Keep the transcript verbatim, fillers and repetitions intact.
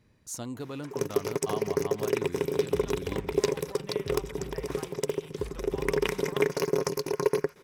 സംഘബലം കൊണ്ടാണ് ആ മഹാമാരി ഉയർത്തിയ വെല്ലുവിളിയെ നേരിട്ടത്.